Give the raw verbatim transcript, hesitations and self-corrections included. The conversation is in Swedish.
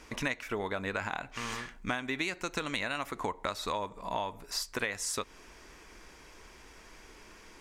knäckfrågan i det här. Mm. Men vi vet att telomererna förkortas av, av stress.